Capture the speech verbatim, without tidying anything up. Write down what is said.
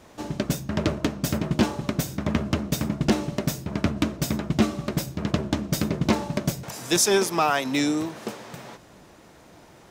This is my new